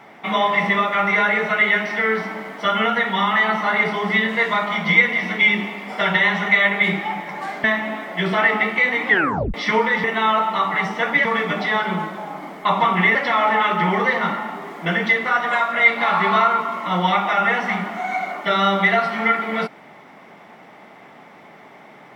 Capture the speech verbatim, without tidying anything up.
कौम की सेवा करती आ रही है। सारे यंगस्टर्स सानू इन्हां ते मान आ, सारी एसोसीएशन ते बाकी जीएचजी संगीत दा डांस अकैडमी जो सारे निक्के निक्के छोटे से नाल अपने सभी छोटे बच्चों नूं आ भंगड़े दे चाल दे नाल जोड़दे हां। मैनूं चेता अज मैं अपने घर दे बाहर वाक कर रहा सी तां मेरा स्टूडेंट